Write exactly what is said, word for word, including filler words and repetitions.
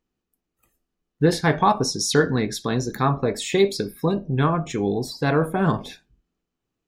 This hypothesis certainly explains the complex shapes of flint nodules that are found.